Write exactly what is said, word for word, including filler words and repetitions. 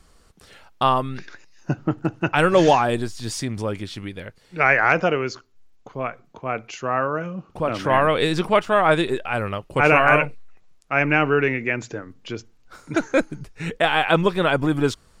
Um, I don't know why. It just just seems like it should be there. I, I thought it was quad, Quadraro. Quadraro oh, is it Quadraro? I think I don't know. Quadraro. I, don't, I, don't, I am now rooting against him. Just I, I'm looking. I believe it is